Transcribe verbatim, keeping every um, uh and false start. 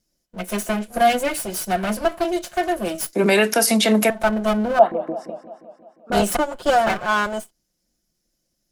É questão de procurar exercício, né? Mas uma coisa de cada vez. Primeiro eu tô sentindo que tá me dando óleo. Assim. Mas como que é a